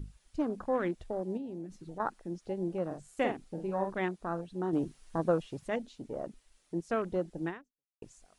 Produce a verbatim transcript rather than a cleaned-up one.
Tim Corey told me Missus Watkins didn't get a cent of the old grandfather's money, although she said she did, and so did the master. So.